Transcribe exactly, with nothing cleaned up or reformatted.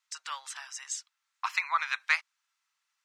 to dolls' houses. I think one of the best